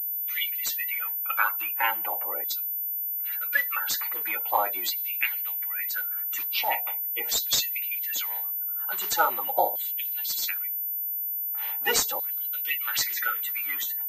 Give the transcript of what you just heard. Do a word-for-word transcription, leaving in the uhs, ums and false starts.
previous video about the AND operator. A bit mask can be applied using the AND operator to check if specific heaters are on and to turn them off if necessary. This time, a bit mask is going to be used